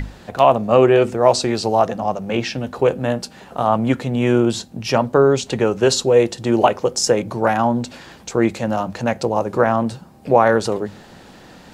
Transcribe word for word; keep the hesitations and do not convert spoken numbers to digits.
Like automotive, they're also used a lot in automation equipment. Um, you can use jumpers to go this way to do, like, let's say ground, to where you can um, connect a lot of ground wires over.